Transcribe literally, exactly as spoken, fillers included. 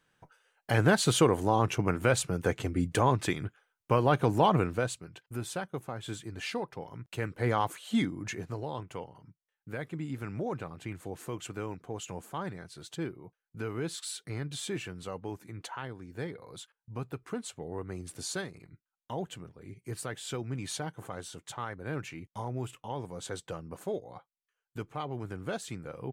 And that's the sort of long-term investment that can be daunting. But like a lot of investment, the sacrifices in the short term can pay off huge in the long term. That can be even more daunting for folks with their own personal finances too. The risks and decisions are both entirely theirs, but the principle remains the same. Ultimately, it's like so many sacrifices of time and energy almost all of us has done before. The problem with investing, though,